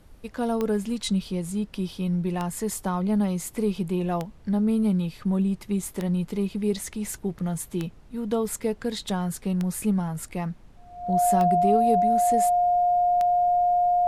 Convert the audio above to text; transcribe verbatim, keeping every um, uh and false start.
Tekala v različnih jezikih in bila sestavljena iz treh delov, namenjenih molitvi strani treh verskih skupnosti, judovske, krščanske in muslimanske. Vsak del je bil sestavljen